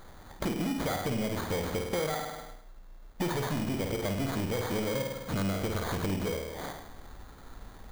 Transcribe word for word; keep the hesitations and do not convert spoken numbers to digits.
Sì, iniziate le mie risposte. Ora, questo significa che tantissimi pensieri non avete potuto leggere.